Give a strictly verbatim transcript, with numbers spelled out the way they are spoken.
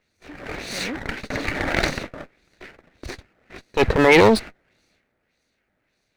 The tomatoes?